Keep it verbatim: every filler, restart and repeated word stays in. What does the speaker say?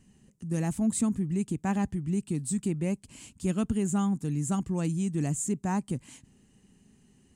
de la fonction publique et parapublique du Québec qui représente les employés de la C E P A C